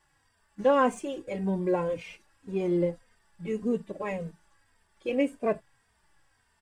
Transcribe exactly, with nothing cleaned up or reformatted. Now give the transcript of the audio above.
No así el Mont Blanc y el Du Guesclin, quienes trataron